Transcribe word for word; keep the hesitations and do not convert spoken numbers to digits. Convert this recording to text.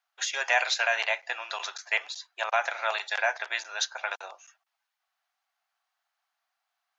La connexió a terra serà directa en un dels extrems i en l'altre es realitzarà a través de descarregadors.